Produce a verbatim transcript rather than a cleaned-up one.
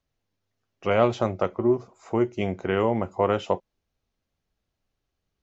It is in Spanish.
Real Santa Cruz fue quien creó mejores obras.